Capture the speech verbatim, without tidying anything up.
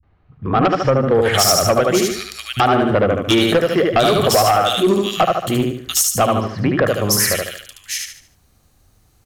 मनस्सन्तोषः भवति। अनन्तरम् एकस्य अनुभवः किम् अस्ति तं स्वीकर्तुं शक्यते।